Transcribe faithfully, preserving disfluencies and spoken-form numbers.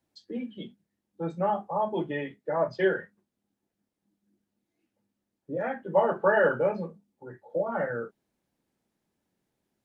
speaking does not obligate God's hearing. The act of our prayer doesn't require